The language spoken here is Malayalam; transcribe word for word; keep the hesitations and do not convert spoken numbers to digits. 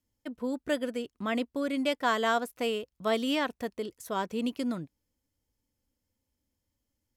ഭൂപ്രകൃതി മണിപ്പൂരിന്റെ കാലാവസ്ഥയെ വലിയ അർത്ഥത്തിൽ സ്വാധീനിക്കുന്നുണ്ട്.